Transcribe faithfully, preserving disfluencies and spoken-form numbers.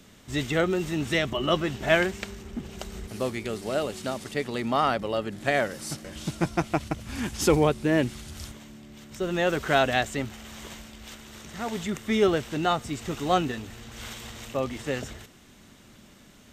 The Germans in their beloved Paris? And Bogey goes, well, it's not particularly my beloved Paris. So what then? So then the other crowd asked him, how would you feel if the Nazis took London? Bogey says,